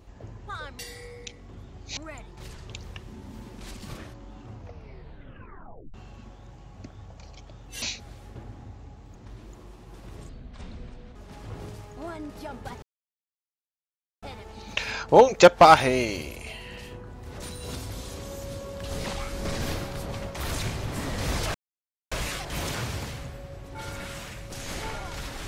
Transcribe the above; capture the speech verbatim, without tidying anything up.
I'm ready. One jump ahead. Un chapaje.